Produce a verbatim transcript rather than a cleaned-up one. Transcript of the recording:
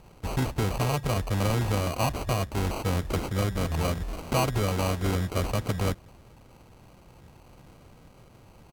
šis ātrākam reiz apstātos, tas veido tādi pārgāvādi un tā saka,